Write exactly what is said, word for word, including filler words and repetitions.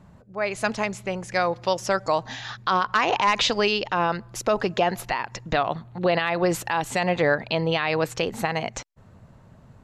way sometimes things go full circle. Uh, I actually um, spoke against that bill when I was a senator in the Iowa State Senate.